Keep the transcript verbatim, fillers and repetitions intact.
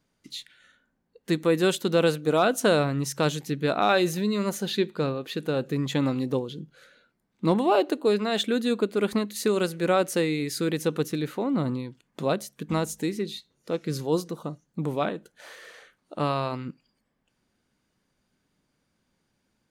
Ты пойдешь туда разбираться, они скажут тебе: а, извини, у нас ошибка, вообще-то ты ничего нам не должен. Но бывает такое, знаешь, люди, у которых нет сил разбираться и ссориться по телефону, они платят пятнадцать тысяч, так из воздуха, бывает.